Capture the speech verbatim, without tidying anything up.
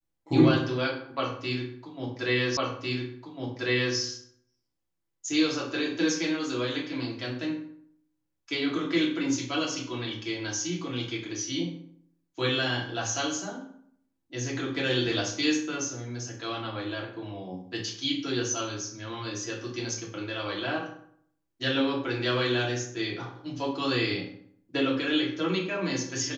Igual te voy a compartir como tres, sí, o sea, tre- tres géneros de baile que me encantan, que yo creo que el principal, así con el que nací, con el que crecí, fue la, la salsa. Ese creo que era el de las fiestas, a mí me sacaban a bailar como de chiquito, ya sabes, mi mamá me decía, tú tienes que aprender a bailar. Ya luego aprendí a bailar este, un poco de, de lo que era electrónica, me especialicé